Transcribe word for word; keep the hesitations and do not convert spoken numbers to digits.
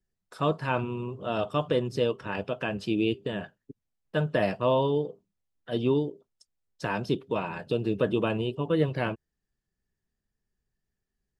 เขาทำเอ่อเขาเป็นเซลล์ขายประกันชีวิตเนี่ยตั้งแต่เขาอายุสามสิบกว่าจนถึงปัจจุบันนี้เขาก็ยังทำ